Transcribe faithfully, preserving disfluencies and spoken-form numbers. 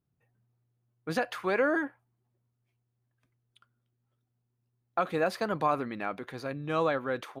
Was that Twitter? Okay, that's gonna bother me now because I know I read